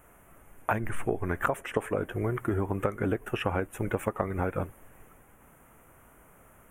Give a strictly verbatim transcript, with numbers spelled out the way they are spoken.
Eingefrorene Kraftstoffleitungen gehören dank elektrischer Heizung der Vergangenheit an.